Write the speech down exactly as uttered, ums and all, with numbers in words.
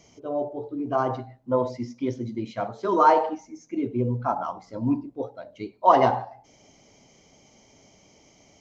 Então, a oportunidade, não se esqueça de deixar o seu like e se inscrever no canal. Isso é muito importante, hein? Olha...